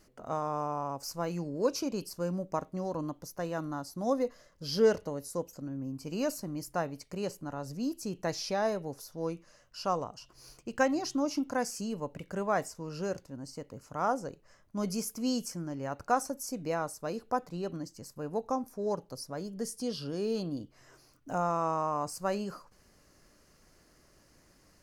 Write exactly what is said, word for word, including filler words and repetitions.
в свою очередь, своему партнеру на постоянной основе жертвовать собственными интересами, ставить крест на развитии, таща его в свой шалаш. И, конечно, очень красиво прикрывать свою жертвенность этой фразой, но действительно ли отказ от себя, своих потребностей, своего комфорта, своих достижений, своих